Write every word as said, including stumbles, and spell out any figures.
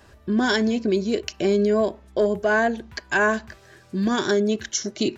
ma anyek mi yek enyo obal ak ma anyek chuki